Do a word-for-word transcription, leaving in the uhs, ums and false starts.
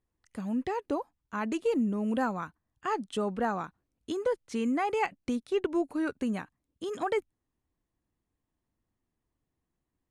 Counter ᱫᱚ ᱟᱹᱰᱤᱜᱮ ᱱᱳᱝᱨᱟᱣᱟ ᱟᱨ ᱡᱚᱵᱽᱨᱟᱣᱟ ᱾ ᱤᱧ ᱫᱚ ᱪᱮᱱᱱᱟᱭ ᱨᱮᱭᱟᱜ ᱴᱤᱠᱤᱴ ᱵᱩᱠ ᱦᱩᱭᱩᱜ ᱛᱤᱧᱟᱹ, ᱤᱧ ᱚᱸᱰᱮ